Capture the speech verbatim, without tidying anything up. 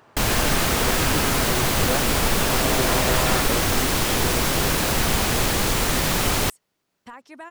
Pack your bag.